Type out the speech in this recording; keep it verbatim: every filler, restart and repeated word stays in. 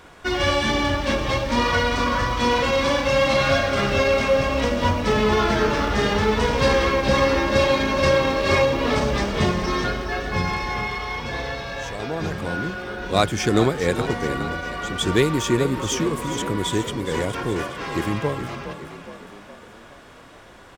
Radio nummer atten på banen. Som sædvanligt sender vi på syvogfirs komma seks megahertz på F M-båndet.